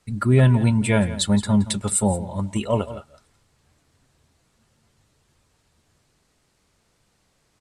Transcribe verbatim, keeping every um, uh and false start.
Gwion Wyn Jones went on to perform on The Oliver!